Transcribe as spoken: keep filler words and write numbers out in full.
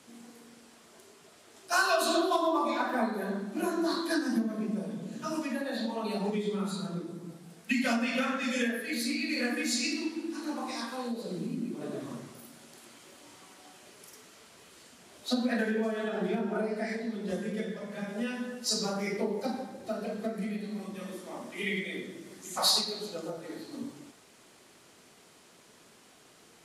Kalau semua memakai akalnya, berantakan agama kita. Apa bedanya sama orang Yahudi sama Nasrani? Diganti-ganti, direvisi ini, revisi itu, karena pakai akalnya sendiri pada zaman. Sampai ada riwayat yang bilang mereka itu menjadikan pegangnya sebagai tongkat terdekat gini di mulutnya Utsman. Gini-gini, dipastikan sudah mati Utsman.